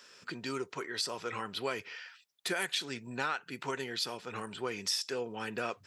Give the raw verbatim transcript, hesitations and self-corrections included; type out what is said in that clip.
you can do to put yourself in harm's way, to actually not be putting yourself in harm's way and still wind up